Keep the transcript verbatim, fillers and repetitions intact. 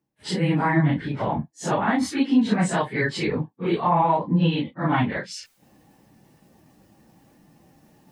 to the environment, people. So I'm speaking to myself here too. We all need reminders.